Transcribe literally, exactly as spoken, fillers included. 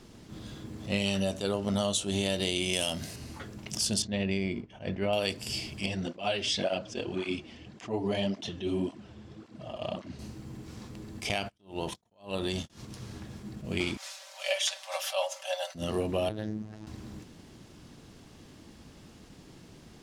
And at that open house, we had a um, Cincinnati hydraulic in the body shop that we programmed to do um, capital of quality. We, we actually put a felt pin in the robot and